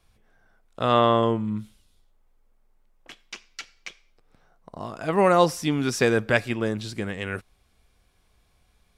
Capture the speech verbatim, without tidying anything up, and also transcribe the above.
Um, uh, everyone else seems to say that Becky Lynch is going to interfere.